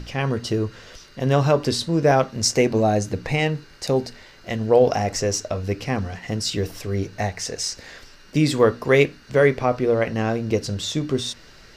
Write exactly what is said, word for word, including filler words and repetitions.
camera to, and they'll help to smooth out and stabilize the pan, tilt, and roll axis of the camera, hence your three axis. These work great, very popular right now. You can get some super